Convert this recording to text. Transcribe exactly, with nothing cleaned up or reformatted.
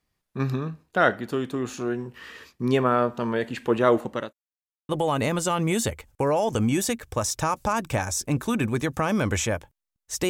Mhm. Tak, i to i to już y, nie ma tam jakichś podziałów operacyjnych. Available on Amazon Music for all the music plus top podcasts included with your Prime membership. Stay